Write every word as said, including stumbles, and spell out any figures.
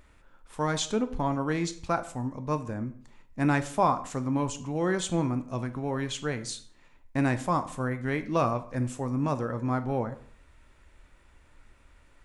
For I stood upon a raised platform above them, and I fought for the most glorious woman of a glorious race, and I fought for a great love and for the mother of my boy.